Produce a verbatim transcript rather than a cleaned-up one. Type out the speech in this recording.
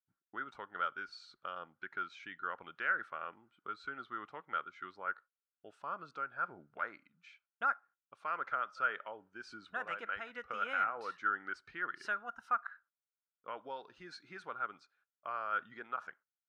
we were talking about this um, because she grew up on a dairy farm. As soon as we were talking about this, she was like, well, farmers don't have a wage. No. A farmer can't say, oh, this is what no, they I get make paid at per the hour end. During this period. So what the fuck? Oh, well, here's here's what happens. Uh, you get nothing.